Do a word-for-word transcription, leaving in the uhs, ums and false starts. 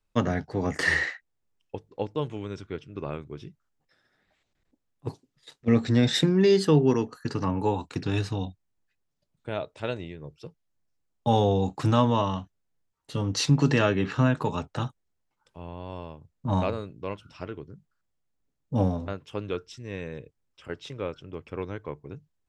더 나을 것 같아. 어, 어떤 부분에서 그게 좀 더 나은 거지? 어, 몰라, 그냥 심리적으로 그게 더 나은 것 같기도 해서. 그냥 다른 이유는 없어? 어, 그나마 좀 친구 대하기 편할 것 같다? 아, 어, 나는 너랑 좀 다르거든. 어, 난 전 여친의 절친과 좀 더 결혼할 것 같거든.